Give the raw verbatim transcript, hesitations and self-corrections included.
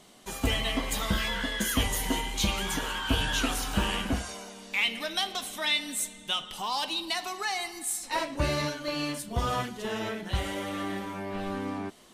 The party never ends at Willy's Wonderland.